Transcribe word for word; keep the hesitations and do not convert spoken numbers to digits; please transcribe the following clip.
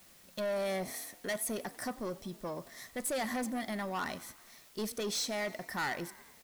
if, let's say, a couple of people, let's say a husband and a wife, if they shared a car, if